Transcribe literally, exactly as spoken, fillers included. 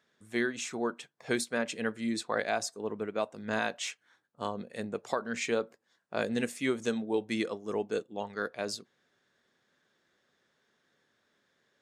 very short post-match interviews where I ask a little bit about the match um, and the partnership. Uh, and then a few of them will be a little bit longer as